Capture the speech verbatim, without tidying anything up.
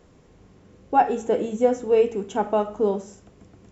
what is the easiest way to Chapel Close